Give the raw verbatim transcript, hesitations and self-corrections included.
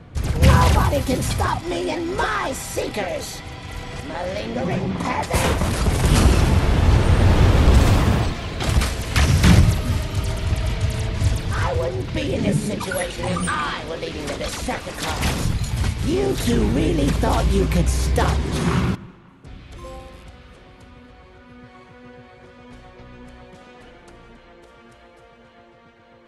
Nobody can stop me and my seekers! Malingering peasants! I wouldn't be in this situation if I were leading the Decepticons. You two really thought you could stop me.